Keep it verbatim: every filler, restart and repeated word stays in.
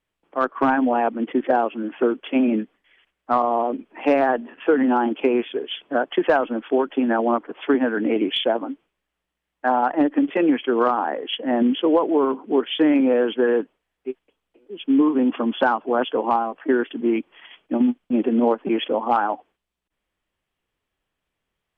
our crime lab in two thousand thirteen uh, had thirty-nine cases. Uh, two thousand fourteen, that went up to three hundred eighty-seven. Uh, and it continues to rise. And so what we're we're seeing is that it's moving from southwest Ohio, appears to be, you know, moving into northeast Ohio.